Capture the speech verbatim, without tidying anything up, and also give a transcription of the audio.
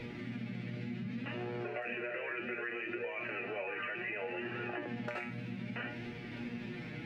That order's been relayed to Boston as well, H R T only.